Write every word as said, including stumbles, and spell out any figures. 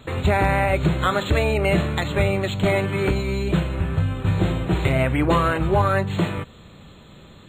Tag, I'm as famous as famous can be. Everyone wants